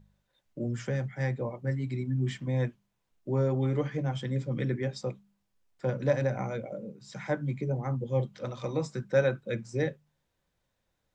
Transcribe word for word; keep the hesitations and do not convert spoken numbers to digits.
ومش فاهم حاجة وعمال يجري يمين وشمال و- ويروح هنا عشان يفهم ايه اللي بيحصل. فلا لا ع- ع- سحبني كده معاه، انبهرت. انا خلصت الثلاث اجزاء